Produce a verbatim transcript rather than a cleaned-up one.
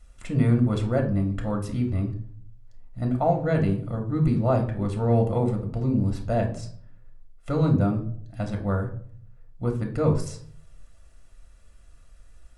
Afternoon was reddening towards evening, and already a ruby light was rolled over the bloomless beds, filling them, as it were, with the ghosts